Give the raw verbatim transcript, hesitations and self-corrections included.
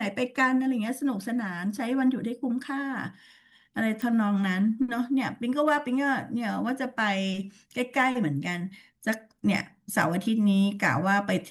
ไหนไปกันอะไรเงี้ยสนุกสนานใช้วันหยุดได้คุ้มค่าอะไรทำนองนั้นเนาะเนี่ยปิงก็ว่าปิงก็เนี่ยว่าจะไปใกล้ๆเหมือนกันสักเนี่ยเสาร์อาทิตย์นี้กะว่าไป